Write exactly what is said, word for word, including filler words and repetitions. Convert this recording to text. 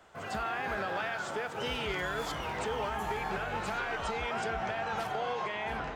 Time in the last fifty years, two unbeaten, untied teams have met in a bowl game.